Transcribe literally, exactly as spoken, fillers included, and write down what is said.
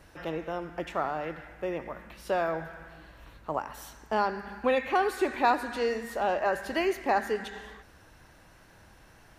any of them. I tried. They didn't work. So, alas. Um, when it comes to passages uh, as today's passage,